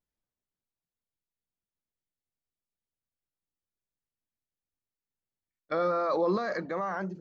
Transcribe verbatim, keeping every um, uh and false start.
أه والله الجماعة عندي في